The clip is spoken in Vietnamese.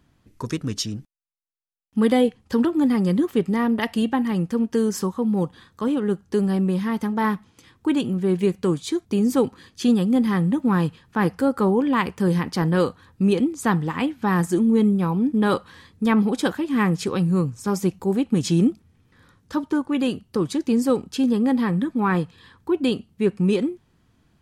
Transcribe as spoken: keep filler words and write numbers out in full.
covid mười chín. Mới đây, Thống đốc Ngân hàng Nhà nước Việt Nam đã ký ban hành thông tư số không một có hiệu lực từ ngày mười hai tháng ba, quy định về việc tổ chức tín dụng chi nhánh ngân hàng nước ngoài phải cơ cấu lại thời hạn trả nợ, miễn, giảm lãi và giữ nguyên nhóm nợ nhằm hỗ trợ khách hàng chịu ảnh hưởng do dịch covid mười chín. Thông tư quy định tổ chức tín dụng chi nhánh ngân hàng nước ngoài quyết định việc miễn